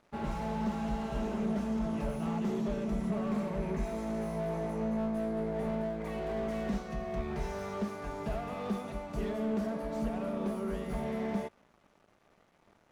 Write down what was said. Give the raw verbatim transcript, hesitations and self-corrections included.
You're not even close. And though you're shattering,